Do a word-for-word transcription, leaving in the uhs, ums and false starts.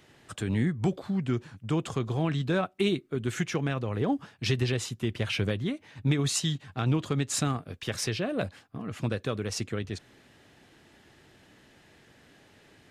tenu, beaucoup de, d'autres grands leaders et de futurs maires d'Orléans. J'ai déjà cité Pierre Chevalier, mais aussi un autre médecin, Pierre Ségel, hein, le fondateur de la sécurité sociale.